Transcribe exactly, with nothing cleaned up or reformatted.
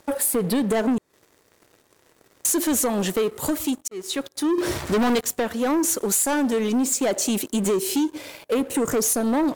ces deux derniers. Ce faisant, je vais profiter surtout de mon expérience au sein de l'initiative I D E F I et plus récemment